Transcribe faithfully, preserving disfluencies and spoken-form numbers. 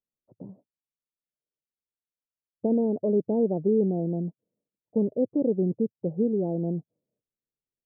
Tänään oli päivä viimeinen, kun eturivin tyttö Hiljainen